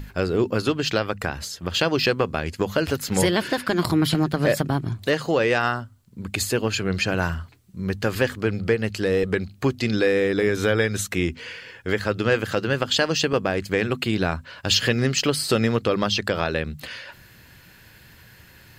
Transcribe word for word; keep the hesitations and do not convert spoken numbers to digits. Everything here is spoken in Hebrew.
אז הוא, אז הוא בשלב הכעס, ועכשיו הוא יושב בבית ואוכל את עצמו. זה לאו דווקא נכון מה שמות, אבל סבבה. איך הוא היה בכיסא ראש הממשלה, מתווך בין בנט, בין פוטין לזלנסקי, וכדומה וכדומה, ועכשיו הוא יושב בבית ואין לו קהילה. השכנים שלו שונאים אותו על מה שקרה להם.